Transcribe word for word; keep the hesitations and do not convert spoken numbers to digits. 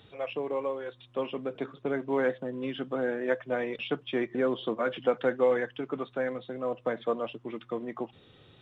Naszą rolą jest to, żeby tych usterek było jak najmniej, żeby jak najszybciej je usuwać. Dlatego jak tylko dostajemy sygnał od Państwa, od naszych użytkowników,